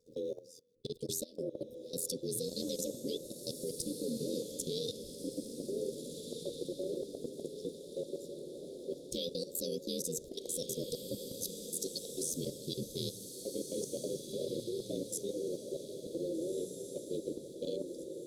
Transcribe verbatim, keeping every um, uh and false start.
After several requests to resign, there's a great effort to remove Tate. Tate also accused his predecessor of response to the Smith campaign. I think I started feeling that still